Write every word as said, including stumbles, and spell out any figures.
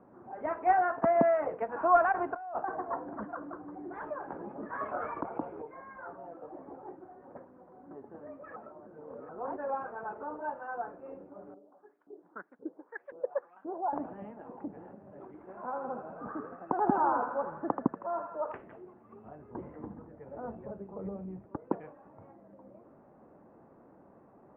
¡Allá quédate! ¡Que se suba el árbitro! ¿A dónde van? A la sombra nada, aquí. Ah, de colonia.